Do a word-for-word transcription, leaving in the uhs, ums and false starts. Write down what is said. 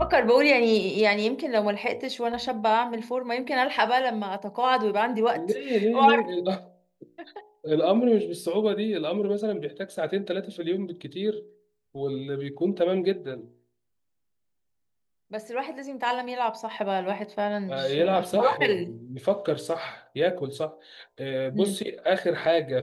فكر بقول يعني يعني يمكن لو ما لحقتش وانا شابه اعمل فورمه، يمكن الحق بقى لما اتقاعد ويبقى عندي وقت. ليه ليه واعرف. ليه الأ- الامر مش بالصعوبه دي. الامر مثلا بيحتاج ساعتين ثلاثه في اليوم بالكتير، واللي بيكون تمام جدا. بس الواحد لازم يتعلم يلعب صح بقى، الواحد فعلا آه، مش يلعب اصل صح، هو ال- يفكر صح، ياكل صح. آه، مم. بصي اخر حاجه